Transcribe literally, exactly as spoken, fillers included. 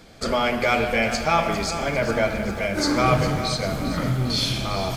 Mine got advanced copies. I never got an advanced copy, so uh,